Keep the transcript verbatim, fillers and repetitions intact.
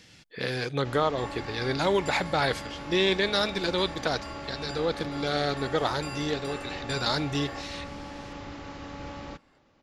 آه، نجار او كده. يعني الاول بحب اعافر ليه؟ لان عندي الادوات بتاعتي، يعني ادوات النجاره عندي، ادوات الحداد عندي.